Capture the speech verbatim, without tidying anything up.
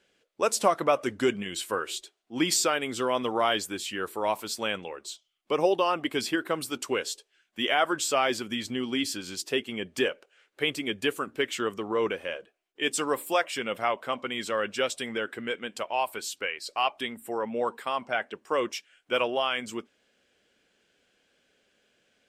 Let's talk about the good news first. Lease signings are on the rise this year for office landlords. But hold on, because here comes the twist. The average size of these new leases is taking a dip, painting a different picture of the road ahead. It's a reflection of how companies are adjusting their commitment to office space, opting for a more compact approach that aligns with